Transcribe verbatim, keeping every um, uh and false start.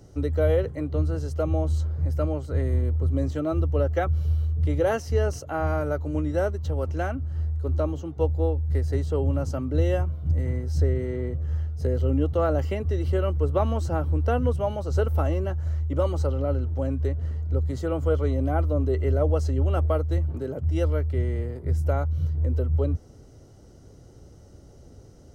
de caer. Entonces estamos, estamos eh, pues mencionando por acá que gracias a la comunidad de Chahuatlán, contamos un poco que se hizo una asamblea, eh, se, se reunió toda la gente y dijeron pues vamos a juntarnos, vamos a hacer faena y vamos a arreglar el puente. Lo que hicieron fue rellenar, donde el agua se llevó una parte de la tierra que está entre el puente